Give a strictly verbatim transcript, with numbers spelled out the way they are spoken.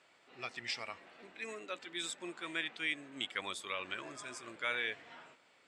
la Timișoara? În primul rând ar trebui să spun că meritul e în mică măsură al meu, în sensul în care